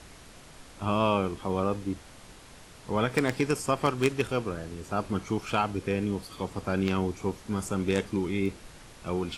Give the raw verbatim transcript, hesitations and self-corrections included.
اه الحوارات دي. ولكن اكيد السفر بيدي خبرة، يعني ساعات ما تشوف شعب تاني وثقافة تانية وتشوف مثلا بياكلوا ايه او